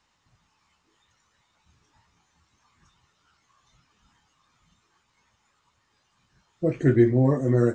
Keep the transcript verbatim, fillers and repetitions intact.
What could be more American?